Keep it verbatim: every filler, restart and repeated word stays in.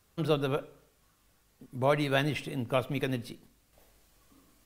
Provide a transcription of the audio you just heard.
of the body vanished in cosmic energy.